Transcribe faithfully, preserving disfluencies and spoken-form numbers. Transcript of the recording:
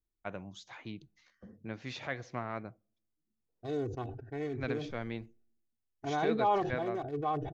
عدم مستحيل، إن مفيش حاجة اسمها عدم. ايوه صح، تخيل احنا اللي مش كده. فاهمين. انا مش عايز تقدر اعرف تتخيل حاجه، العدم. عايز اعرف